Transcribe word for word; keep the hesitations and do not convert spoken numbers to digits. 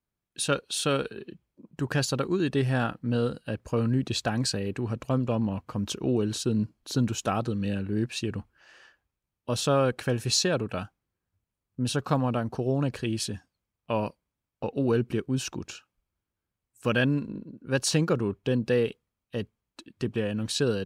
så, så du kaster dig ud i det her med at prøve ny distance af. Du har drømt om at komme til O L, siden, siden du startede med at løbe, siger du. Og så kvalificerer du dig, men så kommer der en coronakrise, og, og O L bliver udskudt. Hvordan, hvad tænker du den dag, at det bliver annonceret,